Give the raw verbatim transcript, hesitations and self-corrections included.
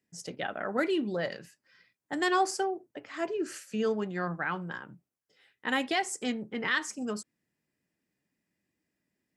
together? Where do you live? And then also, like, how do you feel when you're around them? And I guess in, in asking those